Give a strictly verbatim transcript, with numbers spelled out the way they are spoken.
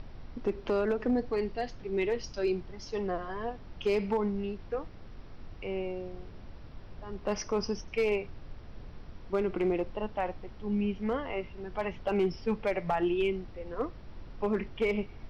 De todo lo que me cuentas, primero estoy impresionada, qué bonito, eh, tantas cosas que, bueno, primero tratarte tú misma, eso me parece también súper valiente, ¿no? Porque